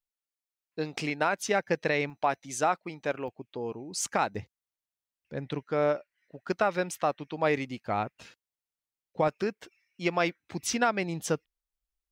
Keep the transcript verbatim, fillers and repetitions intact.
înclinația către a empatiza cu interlocutorul scade. Pentru că cu cât avem statutul mai ridicat, cu atât e mai puțin amenințător